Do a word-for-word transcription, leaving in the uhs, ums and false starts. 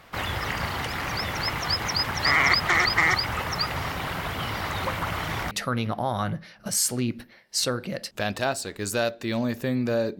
Turning on a sleep circuit. Fantastic. Is that the only thing that